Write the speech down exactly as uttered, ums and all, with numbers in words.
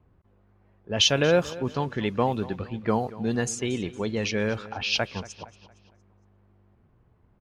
La chaleur autant que les bandes de brigands menaçaient les voyageurs à chaque instant.